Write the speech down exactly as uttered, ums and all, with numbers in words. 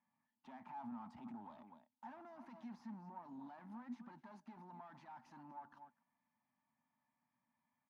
Jack Kavanaugh, take it away. I don't know if it gives him more leverage, but it does give Lamar Jackson more...